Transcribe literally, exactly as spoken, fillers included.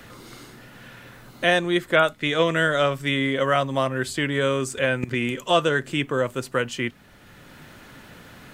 And we've got the owner of the Around the Monitor Studios and the other keeper of the spreadsheet.